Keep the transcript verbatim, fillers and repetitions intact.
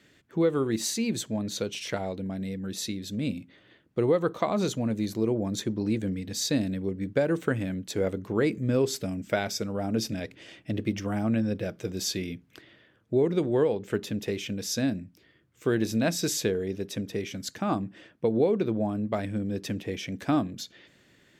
Whoever receives one such child in my name receives me. But whoever causes one of these little ones who believe in me to sin, it would be better for him to have a great millstone fastened around his neck and to be drowned in the depth of the sea. Woe to the world for temptation to sin! For it is necessary that temptations come, but woe to the one by whom the temptation comes.